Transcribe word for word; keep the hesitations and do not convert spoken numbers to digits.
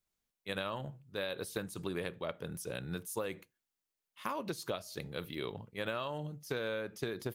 you know, that ostensibly they had weapons in. It's like, how disgusting of you, you know, to to to